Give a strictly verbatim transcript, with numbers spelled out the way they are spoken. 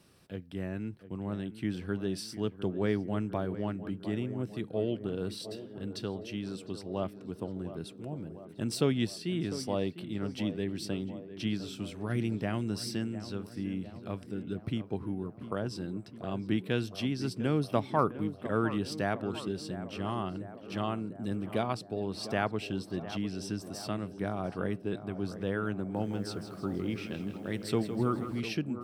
Again, when one of the accusers heard, they slipped away one by one, beginning with the oldest, until Jesus was left with only this woman. And so you see, it's like, you know, they were saying Jesus was writing down the sins of the of the, the people who were present, um, because Jesus knows the heart. We've already established this in John. John in the Gospel establishes that Jesus is the Son of God, right? That, that was there in the moments of creation, right? So we're, we shouldn't